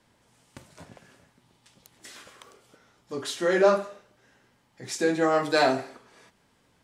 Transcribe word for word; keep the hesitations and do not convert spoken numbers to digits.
Look straight up, extend your arms down.